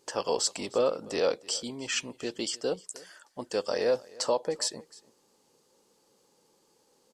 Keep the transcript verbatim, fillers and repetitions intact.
Herausgeber der chemischen Berichte und der Reihe "Topics in